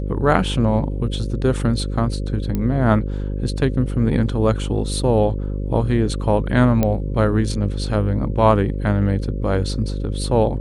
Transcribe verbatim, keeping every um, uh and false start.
But rational, which is the difference constituting man, is taken from the intellectual soul, while he is called animal by reason of his having a body animated by a sensitive soul.